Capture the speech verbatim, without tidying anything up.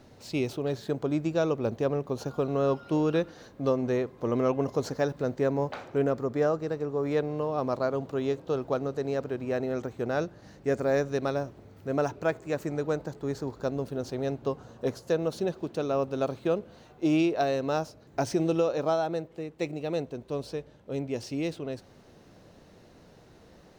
Sí, es una decisión política, lo planteamos en el Consejo del nueve de octubre, donde por lo menos algunos concejales planteamos lo inapropiado que era que el gobierno amarrara un proyecto del cual no tenía prioridad a nivel regional y a través de malas, de malas prácticas, a fin de cuentas, estuviese buscando un financiamiento externo sin escuchar la voz de la región y además haciéndolo erradamente técnicamente. Entonces, hoy en día sí es una